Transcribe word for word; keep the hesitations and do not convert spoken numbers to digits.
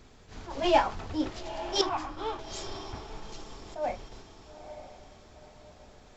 Leo, eat. Eat.